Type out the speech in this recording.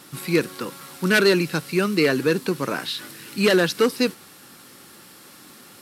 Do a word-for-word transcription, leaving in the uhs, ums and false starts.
Cierto, una realización de Alberto Borràs. Y a las doce